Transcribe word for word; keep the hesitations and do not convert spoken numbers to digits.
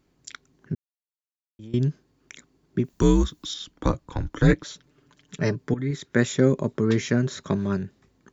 in People's Park Complex and Police Special Operations Command.